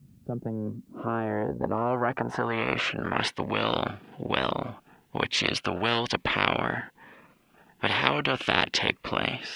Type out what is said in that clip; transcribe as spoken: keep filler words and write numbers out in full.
something higher than all reconciliation must the will will, which is the will to power. But how doth that take place?